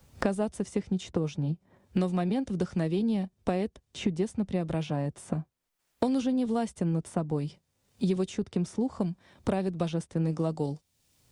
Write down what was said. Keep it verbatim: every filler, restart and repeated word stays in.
казаться всех ничтожней, но в момент вдохновения поэт чудесно преображается. Он уже не властен над собой, его чутким слухом правит божественный глагол.